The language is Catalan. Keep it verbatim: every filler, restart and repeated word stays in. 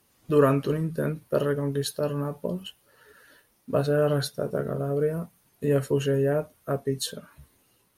Durant un intent per reconquistar Nàpols, va ser arrestat a Calàbria i afusellat a Pizzo.